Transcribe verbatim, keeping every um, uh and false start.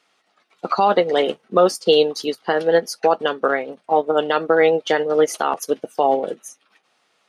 Accordingly, most teams use permanent squad numbering, although numbering generally starts with the forwards.